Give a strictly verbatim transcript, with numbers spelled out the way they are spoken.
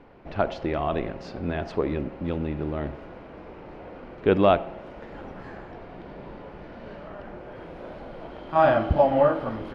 touch the audience, and that's what you'll, you'll need to learn. Good luck. Hi, I'm Paul Moore from